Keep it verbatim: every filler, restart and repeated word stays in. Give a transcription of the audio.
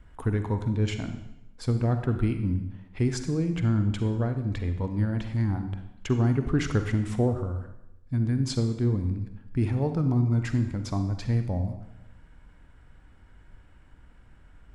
critical condition. So Doctor Beaton hastily turned to a writing table near at hand to write a prescription for her, and in so doing, beheld among the trinkets on the table